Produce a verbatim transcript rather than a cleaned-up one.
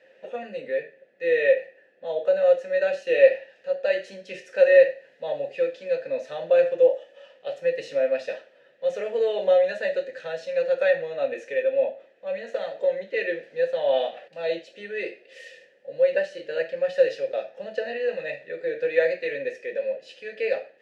ファンディングで、まあ、お金を集め出してたったいちにちふつかで、まあ、目標金額のさんばいほど集めてしまいました。まあ、それほど、まあ、皆さんにとって関心が高いものなんですけれども、まあ、皆さんこう見ている皆さんは、まあ、エイチピーブイ 思い出していただけましたでしょうか。このチャンネルでもねよく取り上げているんですけれども、子宮頸がん